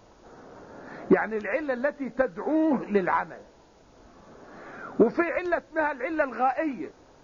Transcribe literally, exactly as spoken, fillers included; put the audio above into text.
يعني العلة التي تدعوه للعمل. وفي علة اسمها العلة الغائية،